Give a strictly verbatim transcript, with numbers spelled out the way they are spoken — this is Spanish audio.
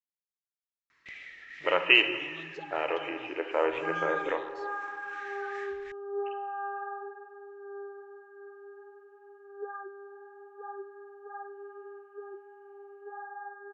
Brasil. Claro, sí, sí le sabes, sí le sabes, bro.